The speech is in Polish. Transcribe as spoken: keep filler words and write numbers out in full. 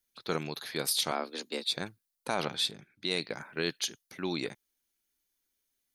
któremu utkwiła strzała w grzbiecie, tarza się, biega, ryczy, pluje.